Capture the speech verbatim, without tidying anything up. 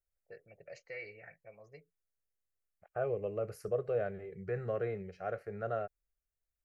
ت- ما تبقاش تايه يعني، فاهم قصدي؟ حاول والله، بس برضه يعني بين نارين، مش عارف ان انا